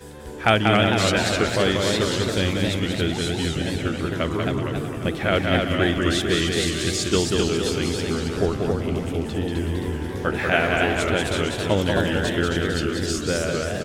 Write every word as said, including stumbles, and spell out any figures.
How do you not sacrifice certain things because you've entered recovery? Like, how do you create the space to still do those things that are important or meaningful to you, or to have those types of culinary experiences that